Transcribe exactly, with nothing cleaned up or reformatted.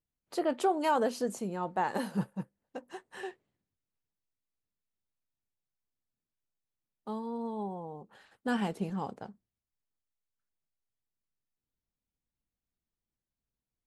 这个重要的事情要办。哦，那还挺好的。